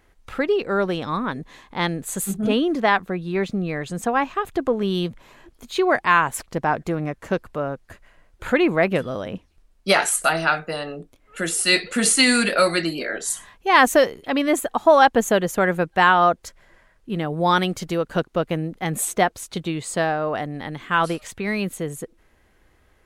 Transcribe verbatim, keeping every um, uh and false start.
pretty early on and sustained mm-hmm. that for years and years. And so I have to believe that you were asked about doing a cookbook pretty regularly. Yes, I have been pursu- pursued over the years. Yeah. So, I mean, this whole episode is sort of about, you know, wanting to do a cookbook and, and steps to do so and, and how the experience is